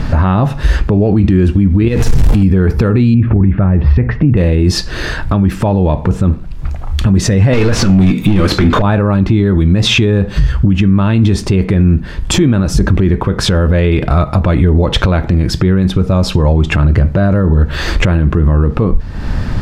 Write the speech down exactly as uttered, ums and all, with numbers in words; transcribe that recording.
to have. But what we do is we wait either thirty, forty-five, sixty days, and we follow up with them. And we say, hey, listen, we, you know, it's been quiet around here. We miss you. Would you mind just taking two minutes to complete a quick survey uh, about your watch collecting experience with us? We're always trying to get better. We're trying to improve our report.